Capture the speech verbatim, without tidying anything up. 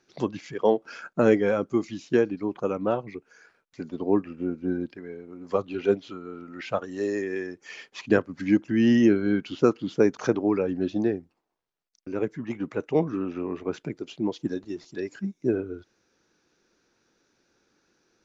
différents, un un peu officiel et l'autre à la marge. C'était drôle de, de, de, de voir Diogène se, le charrier, parce qu'il est un peu plus vieux que lui, euh, tout ça, tout ça est très drôle à imaginer. La République de Platon, je, je, je respecte absolument ce qu'il a dit et ce qu'il a écrit. Euh,